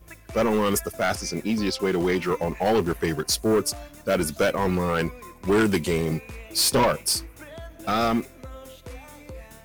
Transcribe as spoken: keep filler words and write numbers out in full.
BetOnline is the fastest and easiest way to wager on all of your favorite sports. That is BetOnline, where the game starts. Um,